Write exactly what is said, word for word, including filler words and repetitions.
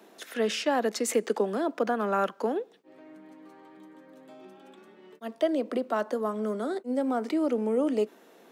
ஃப்ரெஷ்ஷாக அரைச்சி சேர்த்துக்கோங்க, அப்போ தான் நல்லாயிருக்கும். மட்டன் எப்படி பார்த்து வாங்கணுன்னா இந்த மாதிரி ஒரு முழு லெக்